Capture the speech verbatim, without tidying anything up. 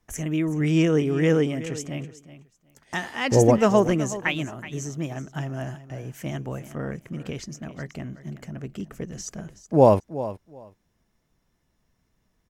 It's going to be really, really interesting. I, I just well, think what, the whole thing is, I, you know, this is me. I'm I'm a, a fanboy for Communications Network and, and kind of a geek for this stuff. Well, well, well.